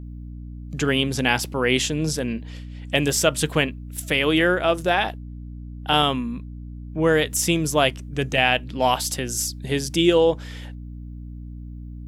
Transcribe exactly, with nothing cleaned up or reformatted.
dreams and aspirations and and the subsequent failure of that, um, where it seems like the dad lost his his deal.